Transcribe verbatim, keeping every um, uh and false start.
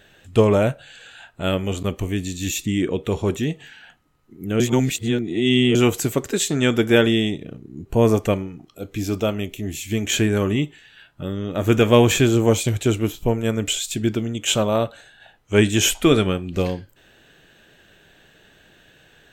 w dole, można powiedzieć, jeśli o to chodzi. No i żużlowcy faktycznie nie odegrali poza tam epizodami jakimś większej roli, a wydawało się, że właśnie chociażby wspomniany przez ciebie Dominik Szala wejdzie szturmem do